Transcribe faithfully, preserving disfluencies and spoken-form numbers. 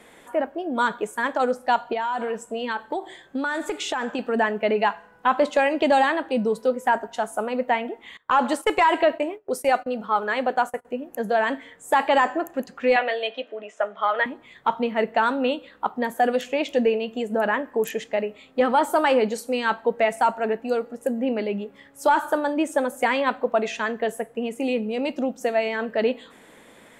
फिर अपनी माँ के साथ, और उसका प्यार और स्नेह आपको मानसिक शांति प्रदान करेगा। आप इस चरण के दौरान अपने दोस्तों के साथ अच्छा समय बिताएंगे। आप जिससे प्यार करते हैं उसे अपनी भावनाएं बता सकते हैं। इस दौरान सकारात्मक प्रतिक्रिया मिलने की पूरी संभावना है। अपने हर काम में अपना सर्वश्रेष्ठ देने की इस दौरान कोशिश करें। यह वह समय है जिसमें आपको पैसा, प्रगति और प्रसिद्धि मिलेगी। स्वास्थ्य संबंधी समस्याएं आपको परेशान कर सकती हैं, इसीलिए नियमित रूप से व्यायाम करें।